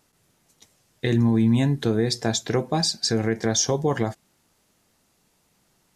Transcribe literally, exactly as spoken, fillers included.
El movimiento de estas tropas se retrasó por la falta de municiones.